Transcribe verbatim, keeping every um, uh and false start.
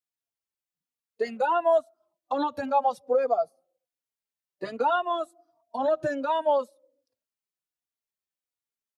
Tengamos o no tengamos pruebas, tengamos o no tengamos